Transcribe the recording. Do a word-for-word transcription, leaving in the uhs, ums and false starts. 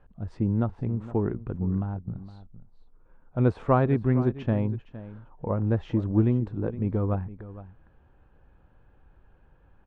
I see nothing for it but madness. Unless Friday brings a change, or unless she's willing to let me go back.